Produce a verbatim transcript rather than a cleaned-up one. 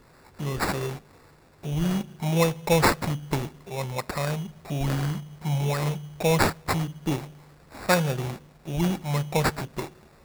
Listen. Oui, moins constipé. One more time. Oui, moins constipé. Finally, oui, moins constipé.